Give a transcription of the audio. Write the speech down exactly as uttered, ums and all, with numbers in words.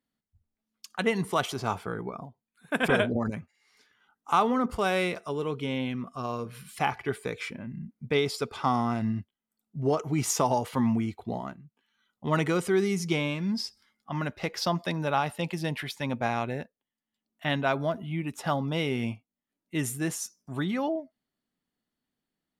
I didn't flesh this out very well. Fair warning. I want to play a little game of fact or fiction based upon what we saw from week one. I want to go through these games. I'm going to pick something that I think is interesting about it. And I want you to tell me, is this real